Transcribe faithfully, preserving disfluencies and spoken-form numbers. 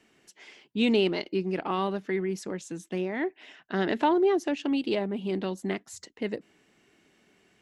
You name it. You can get all the free resources there. Um, and follow me on social media. My handle's Next Pivot